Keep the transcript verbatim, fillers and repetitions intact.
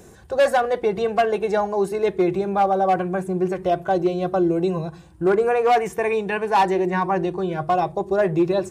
तो गाइस हमने पेटीएम पर लेके जाऊंगा, उसी लिए पेटीएम वाला बटन पर सिंपल से टैप कर दिया। यहाँ पर लोडिंग होगा, लोडिंग होने के बाद इस तरह का इंटरफेस आ जाएगा, जहाँ पर देखो यहाँ पर आपको पूरा डिटेल्स